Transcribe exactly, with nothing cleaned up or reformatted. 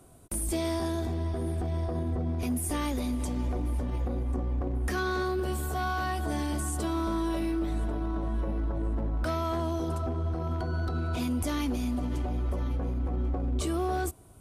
Still and silent, calm before the storm. Gold and diamond, jewels.